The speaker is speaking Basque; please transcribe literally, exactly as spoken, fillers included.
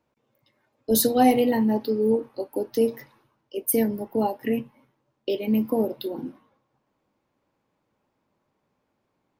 Osuga ere landatu du Okothek etxe ondoko akre hereneko ortuan.